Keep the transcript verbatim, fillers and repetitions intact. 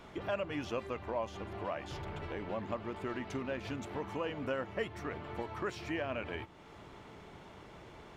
enemies of the cross of Christ. Today, one hundred thirty-two nations proclaim their hatred for Christianity.